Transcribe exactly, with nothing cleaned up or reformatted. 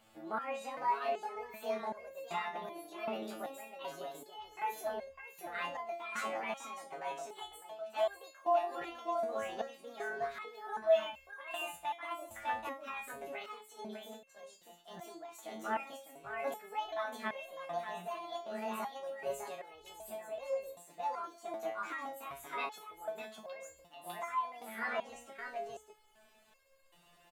Margiela and Balenciaga with the Japanese women's waist, as you can get. Personally, I love the fashion direction of the label. It would be cool, it would be cool for it to be on the high footwear, but I suspect I suspect they'll pass on the brand continuing to push into Western markets. What's great about the Hurricane is that it brings up with this generation's sensibility, civility, filter, concepts, metrics, mentors, and styling, homages to homages to